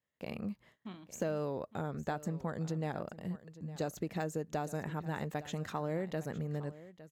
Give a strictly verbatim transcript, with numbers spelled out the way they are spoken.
Hmm. So um, that's important to know. Just because it doesn't have that infection color doesn't mean that it